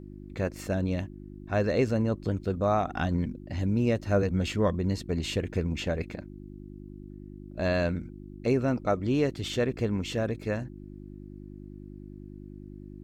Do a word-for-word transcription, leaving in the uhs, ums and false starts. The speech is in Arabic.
الشركات الثانية. هذا أيضا يعطي انطباع عن أهمية هذا المشروع بالنسبة للشركة المشاركة. أيضا قابلية الشركة المشاركة